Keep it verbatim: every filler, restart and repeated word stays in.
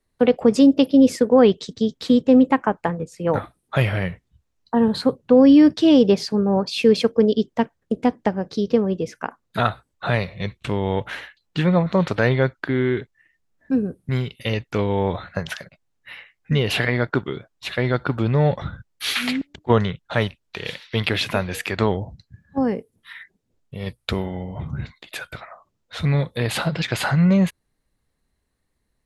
それ個人的にすごい聞き、聞いてみたかったんですよ。あ、はいはい。あの、そ、どういう経緯でその就職に至った、至ったか聞いてもいいですか？あ、はい。えっと、自分がもともと大学うん。に、えっと、何ですかね。に、社会学部、社会学部のうん。ところに入って勉強してたんですけど、はい。えっと、いつだったかな。その、えーさ、確かさんねん